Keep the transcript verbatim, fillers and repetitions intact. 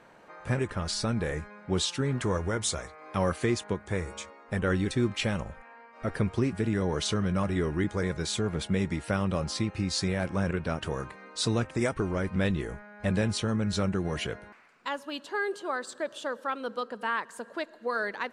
Pentecost Sunday was streamed to our website, our Facebook page, and our YouTube channel. A complete video or sermon audio replay of this service may be found on c p c atlanta dot org. Select the upper right menu, and then Sermons under Worship. As we turn to our scripture from the book of Acts, a quick word. I've